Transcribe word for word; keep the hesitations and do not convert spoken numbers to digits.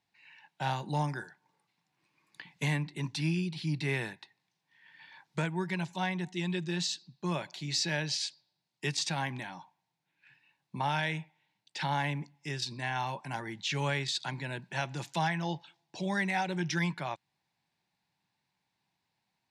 uh, longer. And indeed he did. But we're going to find at the end of this book, he says, it's time now. My time is now, and I rejoice. I'm going to have the final pouring out of a drink off.